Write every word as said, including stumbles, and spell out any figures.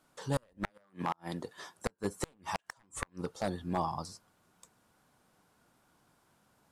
clear in my own mind that the thing had come from the planet Mars.